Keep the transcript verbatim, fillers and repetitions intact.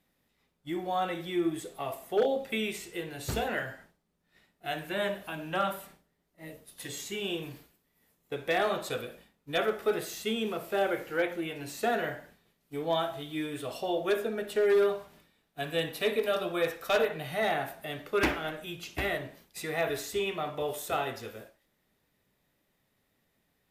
you want to use a full piece in the center and then enough to seam the balance of it. Never put a seam of fabric directly in the center. You want to use a whole width of material and then take another width, cut it in half, and put it on each end so you have a seam on both sides of it.